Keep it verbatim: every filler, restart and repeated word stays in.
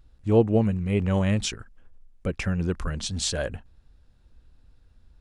The old woman made no answer, but turned to the prince and said,